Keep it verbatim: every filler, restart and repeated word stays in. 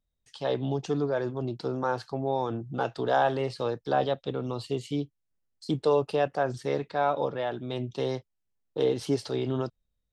que hay muchos lugares bonitos más como naturales o de playa, pero no sé si, si todo queda tan cerca o realmente eh, si estoy en un hotel.